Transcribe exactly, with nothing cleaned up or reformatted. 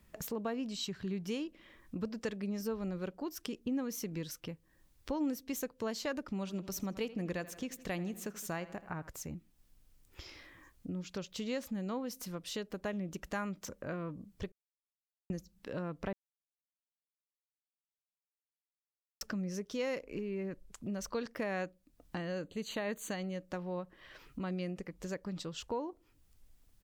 слабовидящих людей будут организованы в Иркутске и Новосибирске. Полный список площадок можно посмотреть на городских страницах сайта акции. Ну что ж, чудесные новости. Вообще тотальный диктант э, э, про русском языке и насколько отличаются они от того момента, как ты закончил школу.